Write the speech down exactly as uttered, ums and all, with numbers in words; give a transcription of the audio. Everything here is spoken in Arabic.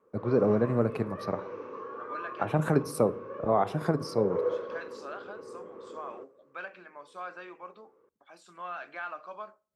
الجزء الاولاني ولا كلمه بصراحه. انا بقول لك عشان خالد ال... الصاوي، اه عشان خالد الصاوي برضه. عشان خالد الصاوي، خالد الصاوي موسوعه، وخد بالك اللي موسوعه زيه برضه، بحس ان هو جه على كبر